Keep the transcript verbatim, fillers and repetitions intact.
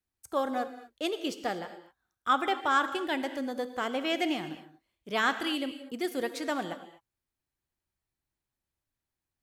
Corner എനിക്കിഷ്ടല്ല. അവിടെ parking കണ്ടെത്തുന്നത് തലവേദനയാണ്. രാത്രിയിലും ഇത് സുരക്ഷിതമല്ല.